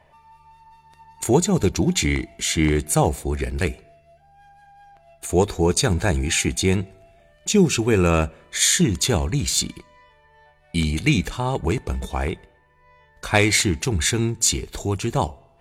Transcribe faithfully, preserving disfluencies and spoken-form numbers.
佛教的主旨是造福人类，佛陀降诞于世间，就是为了示教利喜，以利他为本怀，开示众生解脱之道，